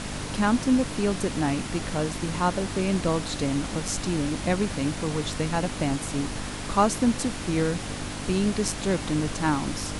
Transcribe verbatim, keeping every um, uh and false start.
camped in the fields at night because the habit they indulged in of stealing everything for which they had a fancy caused them to fear being disturbed in the towns.